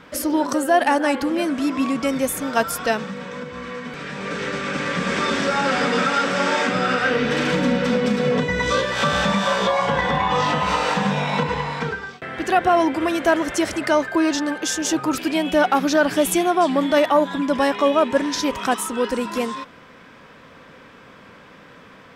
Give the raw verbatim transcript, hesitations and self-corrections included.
Сұлу қыздар ән айту мен би билеуден де сынға түсті. Петропавл гуманитарлық техникалық колледжінің үшінші курс студенті Ақжар Хасенова мұндай ауқымды байқауға бірінші рет қатысып отыр екен.